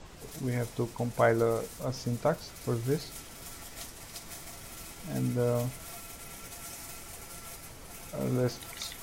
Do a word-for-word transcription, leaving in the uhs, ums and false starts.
we have to compile a, a syntax for this, and uh, uh, let's